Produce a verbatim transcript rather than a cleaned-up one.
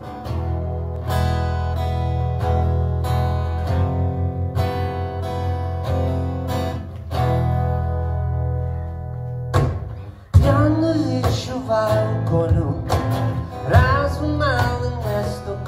Я не відчував колю, раз у мене